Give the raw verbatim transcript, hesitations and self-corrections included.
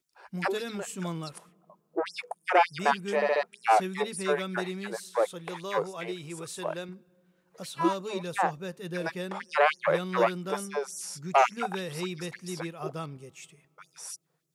Muhterem Müslümanlar, bir gün sevgili Peygamberimiz sallallahu aleyhi ve sellem ashabıyla sohbet ederken yanlarından güçlü ve heybetli bir adam geçti.